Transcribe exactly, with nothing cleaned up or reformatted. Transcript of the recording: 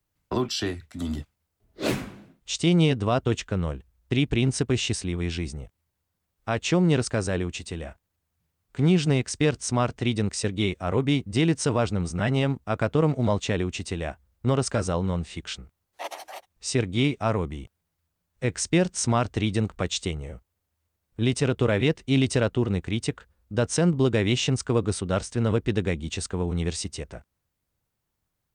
Лучшие книги. Чтение два точка ноль. Три принципа счастливой жизни. О чем не рассказали учителя. Книжный эксперт Smart Reading Сергей Аробий делится важным знанием, о котором умолчали учителя, но рассказал нон-фикшн. Сергей Аробий. Эксперт Smart Reading по чтению. Литературовед и литературный критик, доцент Благовещенского государственного педагогического университета.